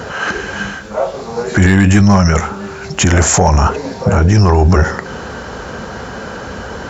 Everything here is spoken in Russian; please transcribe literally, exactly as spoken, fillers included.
переведи номер телефона один рубль.